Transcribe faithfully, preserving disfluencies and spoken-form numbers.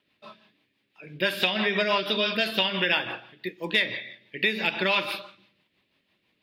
the Son river also called the Son Biraj. Okay, it is across